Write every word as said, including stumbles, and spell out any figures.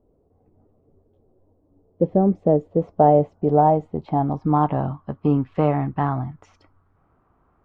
The film says this bias belies the channel's motto of being fair and balanced.